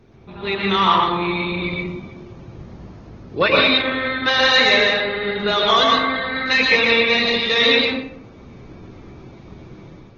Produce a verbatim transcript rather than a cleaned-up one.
وإما ينزغنك من الشيطان